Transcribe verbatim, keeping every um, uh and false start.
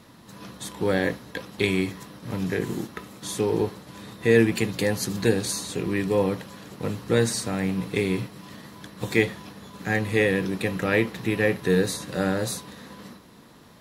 square a under root. So here we can cancel this, so we got one plus sine a. Okay, and here we can write rewrite this as